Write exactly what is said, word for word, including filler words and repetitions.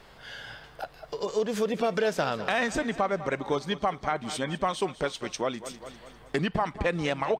Odi for nipa bresa no. Eh say nipa be bre because nipa mpa adusua nipa so mpa spirituality. E nipa mpa ne ma wo